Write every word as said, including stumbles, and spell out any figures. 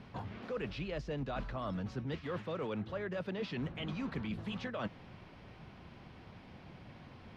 Go to G S N dot com and submit your photo in player definition, and you could be featured on